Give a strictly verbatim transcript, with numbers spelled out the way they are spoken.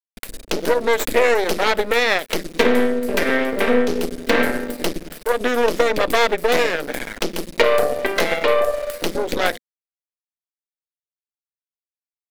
Little Miss Terry and Bobby Mack. We'll do a little thing by Bobby Bland. It goes like